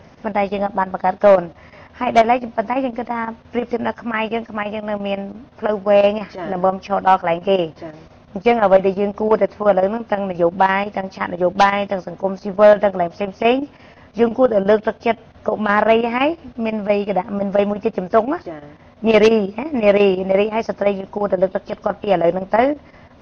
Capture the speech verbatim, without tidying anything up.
phần tay dương bàn bạc cả cồn hay đại lấy phần tay dương cái ta riêng trên là khmai dương khmai dương là miền phơi về nha là bơm cho đo lại kì chứ ở vậy để dương cua để thua lớn nó tăng là dầu bay tăng chạm là dầu bay tăng sản công silver tăng làm xem xén dương cua để lược thực chất cậu Marie hay mình vây cái đạn mình vây mũi chết chấm súng á neri neri neri hay sợi dây dương cua để lược thực chất con kia lớn nó tới